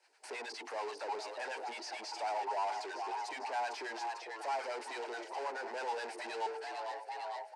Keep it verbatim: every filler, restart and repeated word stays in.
Fantasy Pros, that was N F B C-style rosters with two catchers, five outfielders, corner, middle, infield.